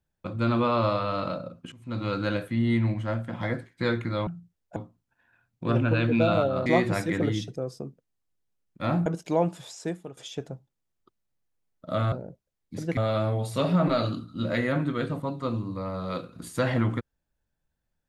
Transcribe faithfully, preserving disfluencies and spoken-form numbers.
ودانا بقى شفنا دلافين ومش عارف في حاجات كتير كده. طب ورحنا كل ده لعبنا طلعت في سكيت على الصيف ولا الجليد. الشتاء اصلا؟ اه. تحب تطلعهم في الصيف ولا في الشتاء؟ آه. آه، تحب تطلع... آه، هو الصراحة أنا الأيام دي بقيت أفضل آه، الساحل وكده.